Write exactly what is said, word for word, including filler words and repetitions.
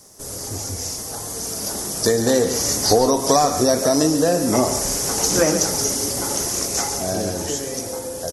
Then at four o'clock you are coming there? No. When? Uh,